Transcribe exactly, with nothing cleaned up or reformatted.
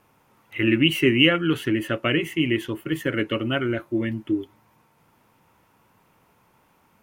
El Vice-Diablo se les aparece y les ofrece retornar a la juventud.